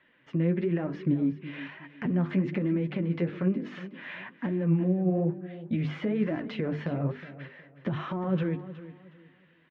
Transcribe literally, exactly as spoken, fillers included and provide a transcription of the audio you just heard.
Nobody loves me, and nothing's going to make any difference. And the more you say that to yourself, the harder it